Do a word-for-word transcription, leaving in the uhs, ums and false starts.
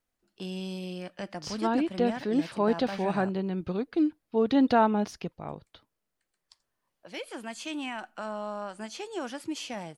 И это будет, Zwei der например, я fünf тебя heute обожаю. vorhandenen Brücken wurden damals gebaut. Видите, значение, э, значение уже смещается.